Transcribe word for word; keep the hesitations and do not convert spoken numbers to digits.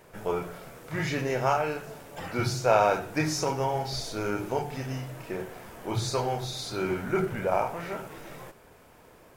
Plus général de sa descendance vampirique au sens le plus large,